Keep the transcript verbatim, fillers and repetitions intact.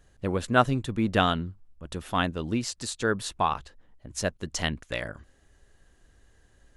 There was nothing to be done but to find the least disturbed spot and set the tent there.